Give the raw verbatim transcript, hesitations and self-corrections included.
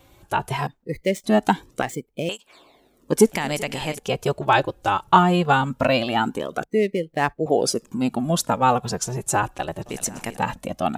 tai tehdä yhteistyötä, tai sitten ei. Mutta sitten käy niitäkin hetkiä, että joku vaikuttaa aivan briljantilta tyypiltä ja puhuu sitten niinku mustavalkoiseksi, ja sitten sä ajattelet, että vitsi mikä tähti, että on